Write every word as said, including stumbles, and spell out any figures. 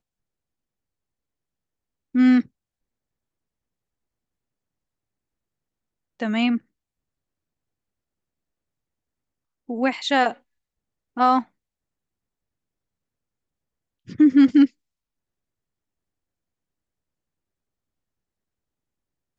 امم. تمام. وحشة. اه.